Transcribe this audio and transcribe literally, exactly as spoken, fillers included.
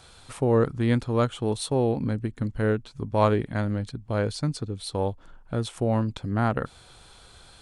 For the intellectual soul may be compared to the body animated by a sensitive soul as form to matter.